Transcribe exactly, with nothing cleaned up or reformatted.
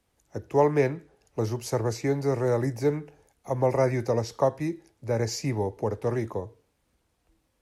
Actualment, les observacions es realitzen amb el radiotelescopi d'Arecibo, Puerto Rico.